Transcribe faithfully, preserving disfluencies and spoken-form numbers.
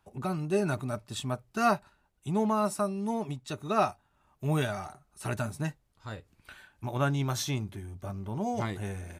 がんで亡くなってしまった猪間さんの密着がオンエアされたんですね。はい。まあ、オナニーマシーンというバンドの、はい、え